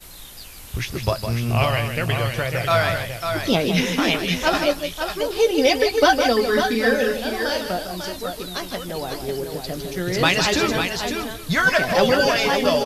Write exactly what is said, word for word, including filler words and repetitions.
Push the button. All right, there we go. Try that. All right, all right. Yeah, yeah. I'm hitting every button over here. I have no idea what the temperature is. It's minus two. Minus two. You're in a cold way.